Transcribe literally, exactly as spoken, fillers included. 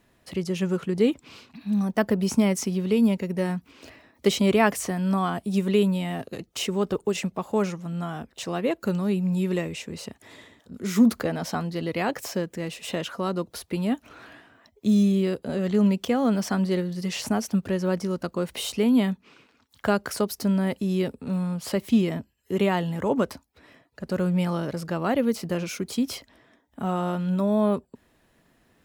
среди живых людей. Так объясняется явление, когда... Точнее, реакция на явление чего-то очень похожего на человека, но им не являющегося. Жуткая, на самом деле, реакция. Ты ощущаешь холодок по спине. И Лил Микела, на самом деле, в две тысячи шестнадцатом производила такое впечатление, как, собственно, и София, реальный робот, который умела разговаривать и даже шутить, но